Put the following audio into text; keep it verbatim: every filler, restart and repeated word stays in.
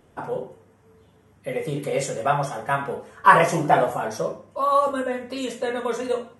Es decir, que eso de vamos al campo ha resultado falso. ¡Oh, me mentiste, no hemos ido!